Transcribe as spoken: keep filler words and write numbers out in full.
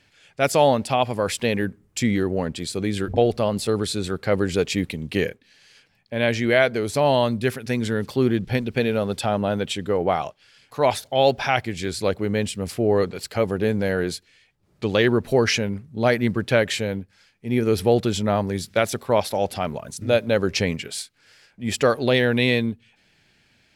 That's all on top of our standard two-year warranty. So these are bolt-on services or coverage that you can get. And as you add those on, different things are included depending on the timeline that you go out. Across all packages, like we mentioned before, that's covered in there is the labor portion, lightning protection, any of those voltage anomalies, that's across all timelines. That never changes. You start layering in